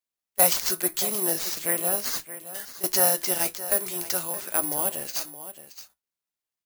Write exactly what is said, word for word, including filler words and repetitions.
Gleich zu Beginn des Thrillers wird er direkt beim Hinterhof ermordet.